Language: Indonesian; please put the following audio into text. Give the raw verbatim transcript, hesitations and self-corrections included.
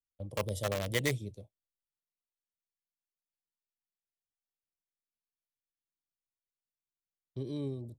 yang profesional aja deh gitu. Mhm,